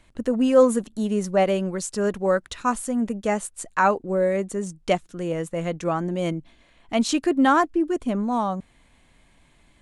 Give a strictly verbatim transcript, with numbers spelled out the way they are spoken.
but the wheels of Evie's wedding were still at work, tossing the guests outwards as deftly as they had drawn them in, and she could not be with him long.